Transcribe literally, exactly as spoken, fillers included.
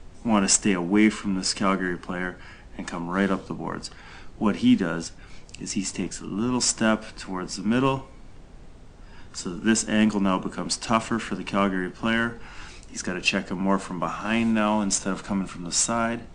want to stay away from this Calgary player and come right up the boards. What he does is he takes a little step towards the middle, so that this angle now becomes tougher for the Calgary player. He's got to check him more from behind now instead of coming from the side.